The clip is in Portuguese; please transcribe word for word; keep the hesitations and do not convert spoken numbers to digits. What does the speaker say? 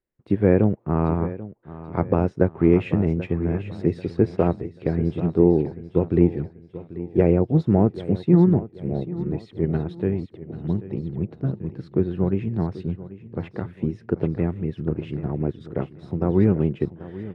tiveram a, a base da Creation Engine, né? Não sei se você sabe, que é a engine do, do Oblivion. E aí alguns mods funcionam nesse remaster e tipo, mantém muita, muitas coisas do original, assim. Eu acho que a física também é a mesma do original, mas os gráficos são da Real Engine.